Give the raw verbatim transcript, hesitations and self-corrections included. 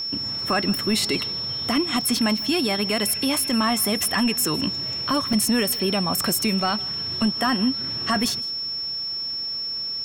vor dem Frühstück. Dann hat sich mein Vierjähriger das erste Mal selbst angezogen. Auch wenn es nur das Fledermauskostüm war. Und dann habe ich